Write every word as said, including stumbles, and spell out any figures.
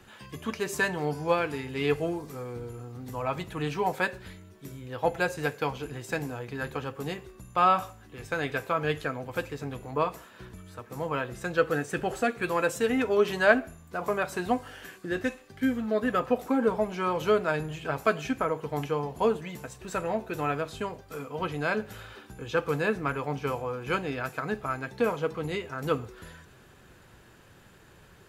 Et toutes les scènes où on voit les, les héros euh, dans leur vie de tous les jours, en fait, ils remplacent les, acteurs, les scènes avec les acteurs japonais par les scènes avec les acteurs américains. Donc en fait, les scènes de combat, tout simplement, voilà, les scènes japonaises. C'est pour ça que dans la série originale, la première saison, vous avez peut-être pu vous demander ben, pourquoi le ranger jaune a, une, a pas de jupe alors que le ranger rose, lui, ben, c'est tout simplement que dans la version euh, originale euh, japonaise, ben, le ranger jaune est incarné par un acteur japonais, un homme.